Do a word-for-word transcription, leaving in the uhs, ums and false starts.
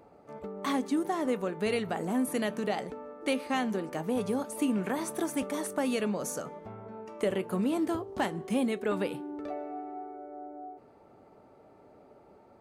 Ayuda a devolver el balance natural, dejando el cabello sin rastros de caspa y hermoso. Te recomiendo Pantene Pro V.